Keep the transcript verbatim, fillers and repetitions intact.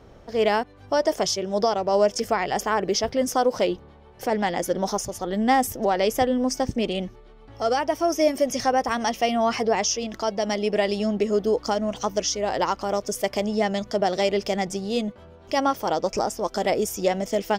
غيرها هو تفشي المضاربة وارتفاع الأسعار بشكل صاروخي، فالمنازل مخصصة للناس وليس للمستثمرين. وبعد فوزهم في انتخابات عام ألفين وواحد وعشرين قدم الليبراليون بهدوء قانون حظر شراء العقارات السكنية من قبل غير الكنديين، كما فرضت الأسواق الرئيسية مثل